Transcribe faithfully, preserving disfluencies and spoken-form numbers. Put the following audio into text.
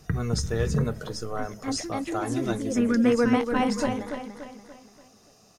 Мы настоятельно призываем посла Танина не забыть.